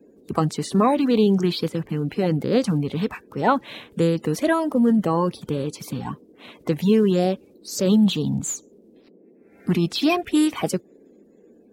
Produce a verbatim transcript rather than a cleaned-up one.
이번 주 Smarty with English에서 배운 표현들 정리를 해봤고요. 내일 또 새로운 구문 더 기대해주세요. The View의 Same Jeans. 우리 지엠피 가족